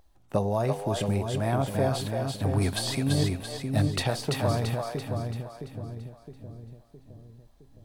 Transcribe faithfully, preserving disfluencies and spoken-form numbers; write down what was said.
The life was made manifest, and we have seen it and testified.